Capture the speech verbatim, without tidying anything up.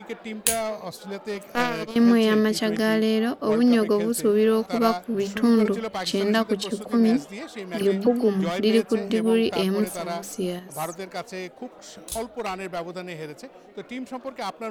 Emu y'amakyaga leero obunyogo busuubirwa okuba ku bitundu kyenda ku kikumi ebbugumu liri ku diguli emu Celsius.